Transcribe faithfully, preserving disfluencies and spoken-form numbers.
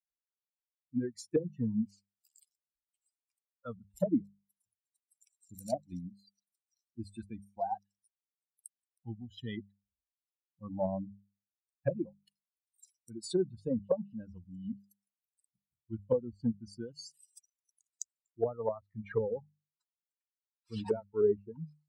And they're extensions of the petiole. So the net leaves is just a flat, oval-shaped, or long petiole. But it serves the same function as a leaf with photosynthesis, water loss control from evaporation,